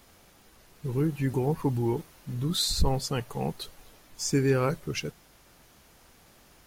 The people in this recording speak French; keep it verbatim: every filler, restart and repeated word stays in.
Rue du Grand Faubourg, douze, cent cinquante Sévérac-le-Château